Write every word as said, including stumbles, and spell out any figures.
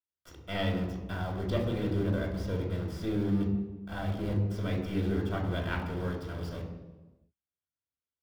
And uh, we're definitely going to do another episode again soon. Uh, he had some ideas we were talking about afterwards, and I was like,